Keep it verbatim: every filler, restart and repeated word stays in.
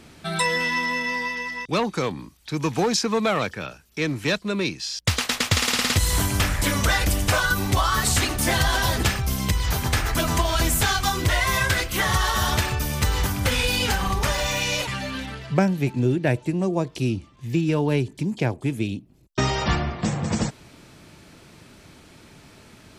Welcome to the Voice of America in Vietnamese. Direct from Washington, the Voice of America, vê o a. Ban Việt ngữ Đài Tiếng nói Hoa Kỳ, vê o a kính chào quý vị.